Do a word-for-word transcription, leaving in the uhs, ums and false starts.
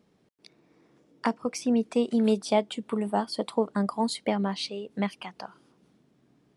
À proximité immédiate du boulevard se trouve un grand supermarché Mercator.